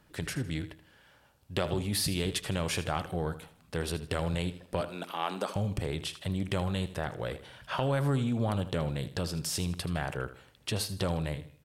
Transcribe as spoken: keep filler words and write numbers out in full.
contribute, W C H Kenosha dot org. There's a donate button on the homepage, and you donate that way. However you want to donate doesn't seem to matter. Just donate.